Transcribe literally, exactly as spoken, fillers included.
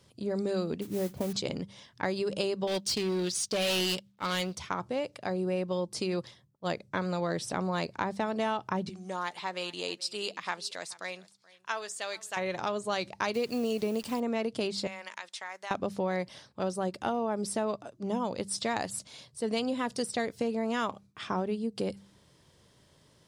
your mood, your attention? Are you able to stay on topic? Are you able to, like, I'm the worst. I'm like, I found out I do not have A D H D. I have a stress brain. I was so excited. I was like, I didn't need any kind of medication. I've tried that before. I was like, oh, I'm so, no, it's stress. So then you have to start figuring out, how do you get